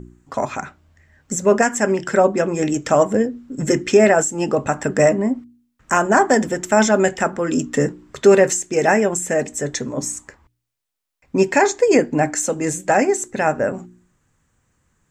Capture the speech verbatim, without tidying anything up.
kocha. Wzbogaca mikrobiom jelitowy, wypiera z niego patogeny, a nawet wytwarza metabolity, które wspierają serce czy mózg. Nie każdy jednak sobie zdaje sprawę,